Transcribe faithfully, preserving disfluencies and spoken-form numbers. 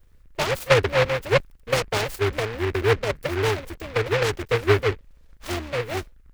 Password manager నా పాస్వర్డ్లన్నింటినీ భద్రంగా ఉంచుతుందని నాకు తెలియదు. అమ్మయ్య,